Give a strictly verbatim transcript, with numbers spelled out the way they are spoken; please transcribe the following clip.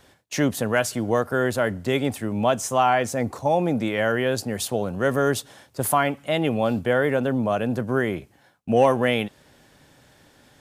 Troops and rescue workers are digging through mudslides and combing the areas near swollen rivers to find anyone buried under mud and debris. More rain